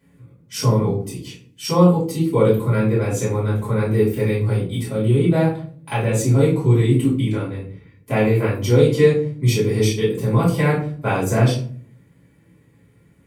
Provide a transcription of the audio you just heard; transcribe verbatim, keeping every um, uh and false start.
شوان اپتیک. شوان اپتیک وارد کننده و ضمانت کننده فریم های ایتالیایی و عدسی های کره‌ای تو ایرانه. دقیقاً جایی که میشه بهش اعتماد کرد و ازش